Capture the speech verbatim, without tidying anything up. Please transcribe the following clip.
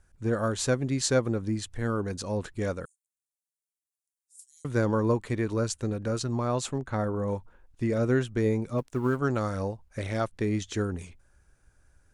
There are seventy-seven of these pyramids altogether. Four of them are located less than a dozen miles from Cairo, the others being up the River Nile, a half day's journey.